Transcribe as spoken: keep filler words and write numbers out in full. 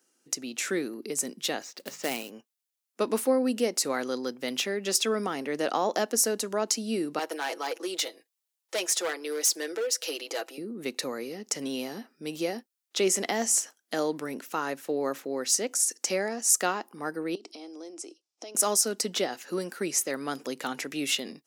to be true isn't just a saying. But before we get to our little adventure, just a reminder that all episodes are brought to you by the Nightlight Legion. Thanks to our newest members, Katie W., Victoria, Tania, Migya, Jason S., L Brink five four four six, Tara, Scott, Marguerite, and Lindsay. Thanks also to Jeff, who increased their monthly contribution.